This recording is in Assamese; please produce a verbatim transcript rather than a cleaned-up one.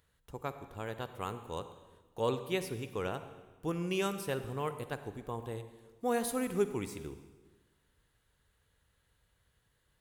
থকা কোঠাৰ এটা ট্ৰাংকত কল্কিয়ে চহী কৰা পোন্নিয়ন ছেলভানৰ এটা কপি পাওঁতে মই আচৰিত হৈ পৰিছিলোঁ।